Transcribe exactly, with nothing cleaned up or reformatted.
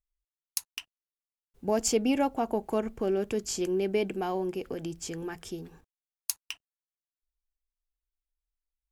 Boche biro kwako kor polo to chieng' ne bed maonge odiechieng' makiny.